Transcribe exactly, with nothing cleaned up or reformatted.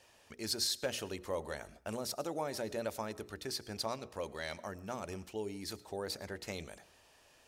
is a specialty program. Unless otherwise identified, the participants on the program are not employees of Corus Entertainment.